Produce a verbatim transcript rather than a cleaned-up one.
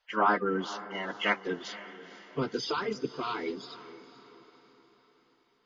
drivers and objectives. But the size of the prize